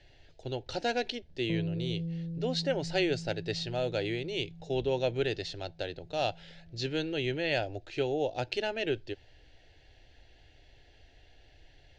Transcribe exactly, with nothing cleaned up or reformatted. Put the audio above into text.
この肩書きっていうのにどうしても左右されてしまうがゆえに行動がぶれてしまったりとか、自分の夢や目標を諦めるっていう